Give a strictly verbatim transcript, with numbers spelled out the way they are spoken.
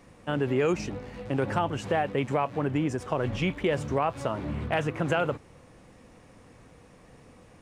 down to the ocean. And to accomplish that, they drop one of these. It's called a G P S drop sign. As it comes out of the